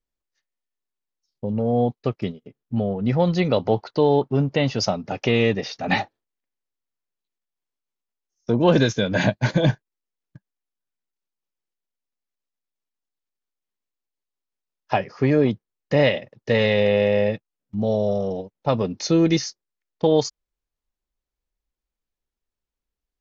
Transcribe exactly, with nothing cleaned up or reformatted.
その時に、もう日本人が僕と運転手さんだけでしたね。すごいですよね。はい、冬行って、で、もう多分ツーリスト